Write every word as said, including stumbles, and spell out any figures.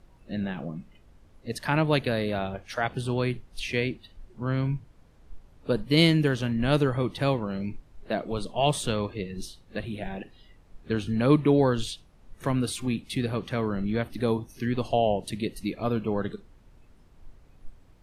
in that one. It's kind of like a uh, trapezoid-shaped room. But then there's another hotel room that was also his, that he had. There's no doors from the suite to the hotel room. You have to go through the hall to get to the other door to go.